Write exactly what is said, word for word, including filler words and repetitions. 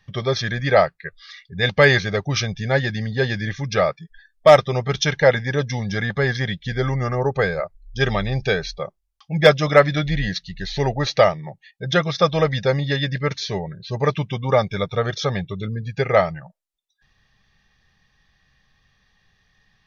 da Siria ed Iraq ed è il paese da cui centinaia di migliaia di rifugiati partono per cercare di raggiungere i paesi ricchi dell'Unione Europea, Germania in testa. Un viaggio gravido di rischi che solo quest'anno è già costato la vita a migliaia di persone, soprattutto durante l'attraversamento del Mediterraneo.